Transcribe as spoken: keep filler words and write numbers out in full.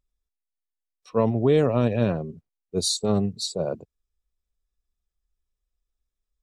"From where I am," the son said.